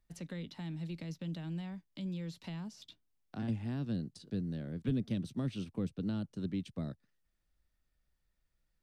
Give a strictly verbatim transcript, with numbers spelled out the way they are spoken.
It's a great time. Have you guys been down there in years past? I haven't been there. I've been to Campus Martius, of course, but not to the beach bar.